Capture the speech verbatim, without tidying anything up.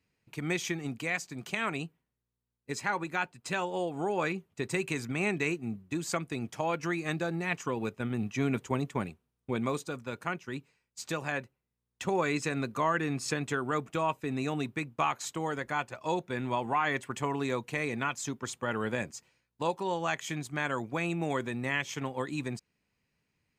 commission in Gaston County is how we got to tell old Roy to take his mandate and do something tawdry and unnatural with them in June of twenty twenty, when most of the country still had toys and the garden center roped off in the only big box store that got to open, while riots were totally okay and not super spreader events. Local elections matter way more than national or even